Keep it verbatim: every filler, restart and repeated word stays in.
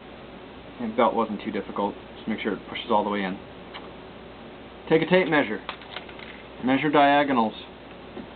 And belt wasn't too difficult. Just make sure it pushes all the way in. Take a tape measure. Measure diagonals.